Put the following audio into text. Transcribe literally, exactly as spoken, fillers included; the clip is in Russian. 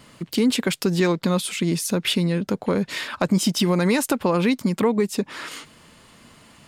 птенчика, что делать? У нас уже есть сообщение такое. Отнесите его на место, положите, не трогайте.